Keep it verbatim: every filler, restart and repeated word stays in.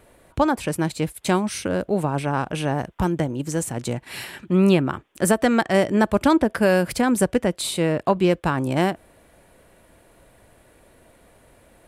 Ponad szesnaście wciąż uważa, że pandemii w zasadzie nie ma. Zatem na początek chciałam zapytać obie panie,